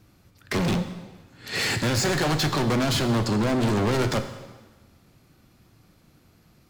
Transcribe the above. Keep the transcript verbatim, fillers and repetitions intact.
כן. ננסה לקוות שקורבנה של נוטרדאם לעורר את